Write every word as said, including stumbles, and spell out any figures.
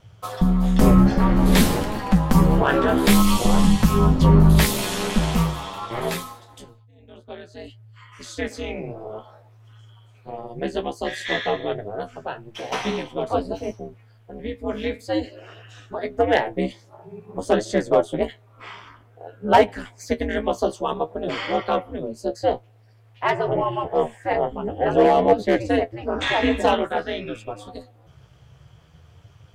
stretching major मसल्सको टर्ममा भएर अब हामीले ह्याप्पी लिफ्ट गर्छ अनि बिफोर लिफ्ट चाहिँ म एकदमै ह्याप्पी मसल स्ट्रेच गर्छु क्या like secondary muscles warm up पनि वर्कआउट पनि भइसक्छ as a warm up set as a warm up set चाहिँ तीन चारवटा चाहिँ इन्ड्युस गर्छु क्या